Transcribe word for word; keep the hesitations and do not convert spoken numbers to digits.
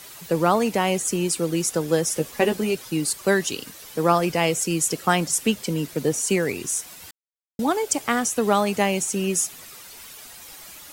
The Raleigh Diocese released a list of credibly accused clergy. The Raleigh Diocese declined to speak to me for this series. I wanted to ask the Raleigh Diocese,